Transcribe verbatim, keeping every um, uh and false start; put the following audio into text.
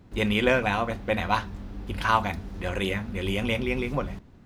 เย็นนี้เลิกแล้วไปไปไหนวะกินข้าวกันเดี๋ยวเลี้ยงเดี๋ยวเลี้ยงเลี้ยงเลี้ยงเลี้ยงหมดเลย